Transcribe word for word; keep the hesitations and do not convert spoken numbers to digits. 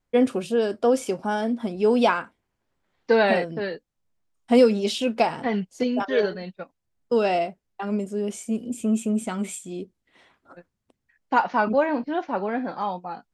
人处事都喜欢很优雅，很对对，很有仪式感，很精致的两个人那种。对两个民族就惺惺惺相惜。法法国人，我觉得法国人很傲慢。